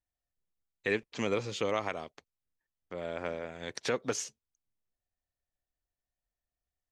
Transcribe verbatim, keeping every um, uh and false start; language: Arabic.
قلبت المدرسة عشان اروح العب. ف اكتشفت بس.